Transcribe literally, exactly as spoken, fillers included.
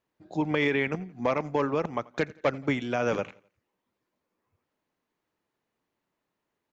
கூர்மையரேனும் மரம்போல்வர் மக்கட் பண்பு இல்லாதவர்.